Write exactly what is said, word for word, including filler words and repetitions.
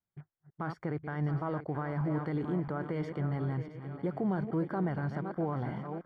Baskeripäinen valokuvaaja huuteli intoa teeskennellen ja kumartui kameransa puoleen.